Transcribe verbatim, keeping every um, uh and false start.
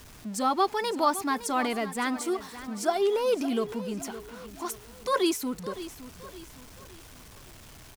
जब पनि बसमा चढेर जान्छु जहिल्यै ढिलो पुगिन्छ। कस्तो रिस उठ्दो।